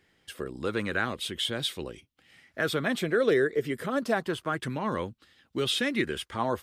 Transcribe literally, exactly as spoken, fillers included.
for living it out successfully. As I mentioned earlier, if you contact us by tomorrow, we'll send you this powerful